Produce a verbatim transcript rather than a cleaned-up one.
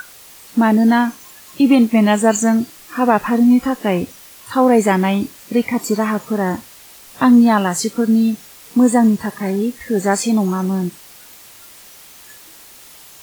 मानोना इभेन्ट मेनेजारजों हाबाफारिनि थाखाय सावरायजानाय रैखाथि राहाफोरा आंनि आलासिफोरनि मोजांनि थाखाय थोजासे नङामोन।